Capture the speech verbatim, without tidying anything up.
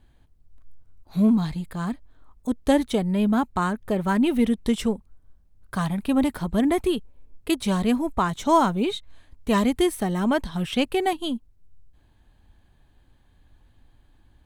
હું મારી કાર ઉત્તર ચેન્નઈમાં પાર્ક કરવાની વિરુદ્ધ છું કારણ કે મને ખબર નથી કે જ્યારે હું પાછો આવીશ ત્યારે તે સલામત હશે કે નહીં.